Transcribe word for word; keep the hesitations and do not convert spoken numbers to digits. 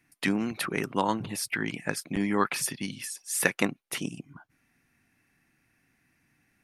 doomed to a long history as New York City's second team.